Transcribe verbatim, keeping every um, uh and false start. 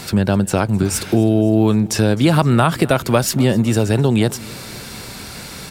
du mir damit sagen willst. Und äh, wir haben nachgedacht, was wir in dieser Sendung jetzt